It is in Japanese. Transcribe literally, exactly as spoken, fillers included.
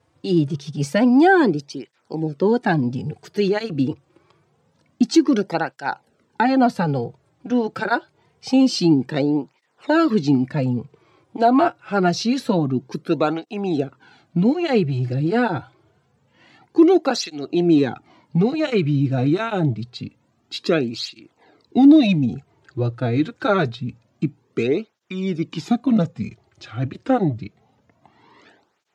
いいでききさんにゃんりちおもとうたんりのくつやいびんいちぐるからかあやなさのルーから心身会員ファーフ人会員生話しそうるくつばの意味やのやいびがやこの歌詞の意味やのやいびがやんりちちちゃいしうの意味わかえるかじいっぺいいいできさくなてちゃびたんり